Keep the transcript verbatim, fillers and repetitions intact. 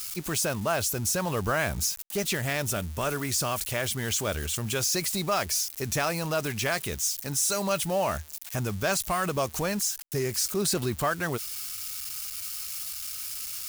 fifty percent less than similar brands. Get your hands on buttery soft cashmere sweaters from just sixty bucks, Italian leather jackets, and so much more. And the best part about Quince, they exclusively partner with